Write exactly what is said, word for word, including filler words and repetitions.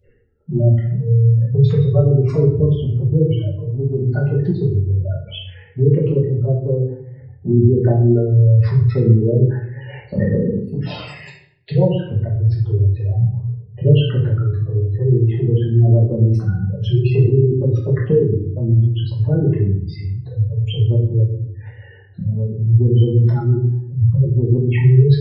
jak dostosowany do swoich potrzeb po pierwsze, a po drugie tak jak ty sobie wyobrażasz. Nie tak jak naprawdę ludzie tam funkcjonują. Troszkę taka sytuacja, troszkę taka sytuacja, mieliśmy do czynienia z Afganistanem. Oczywiście z innej perspektywy, tam którzy słuchali tej misji, to przez wiem, że tam zrobiliśmy